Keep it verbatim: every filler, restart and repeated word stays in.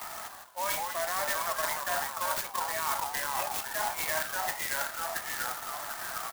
o imparare una varietà di cose come arte, musica e arti.